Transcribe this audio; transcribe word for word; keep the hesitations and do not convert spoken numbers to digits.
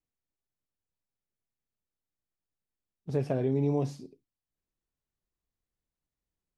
O sea, el salario mínimo es,